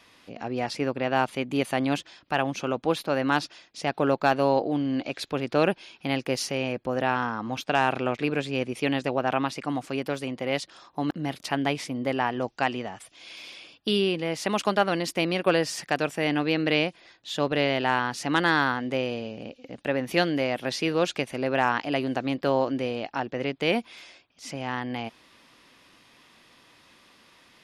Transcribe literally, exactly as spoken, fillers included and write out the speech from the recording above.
Había sido creada hace diez años para un solo puesto. Además, se ha colocado un expositor en el que se podrá mostrar los libros y ediciones de Guadarrama, así como folletos de interés o merchandising de la localidad. Y les hemos contado en este miércoles catorce de noviembre sobre la Semana de Prevención de Residuos que celebra el Ayuntamiento de Alpedrete. Se han... Eh,